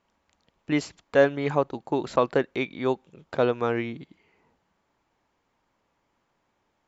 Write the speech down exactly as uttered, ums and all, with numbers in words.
please tell me how to cook Salted Egg Yolk Calamari